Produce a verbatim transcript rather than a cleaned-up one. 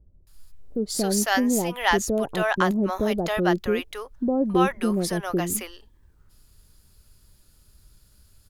সুশান্ত সিং ৰাজপুতৰ আত্মহত্যাৰ বাতৰিটো বৰ দুখজনক আছিল।